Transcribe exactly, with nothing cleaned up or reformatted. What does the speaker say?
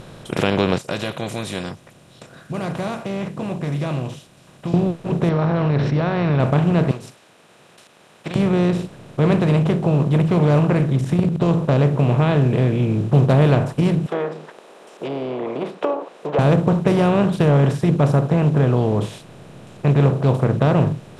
Rangos más. Allá, ¿cómo funciona? Bueno, acá es como que digamos, tú te vas a la universidad, en la página te inscribes, obviamente tienes que, cu- tienes que cumplir unos requisitos, tales como ajá, el, el puntaje de las IFES, y listo. Ya después te llaman a ver si pasaste entre los, entre los que ofertaron.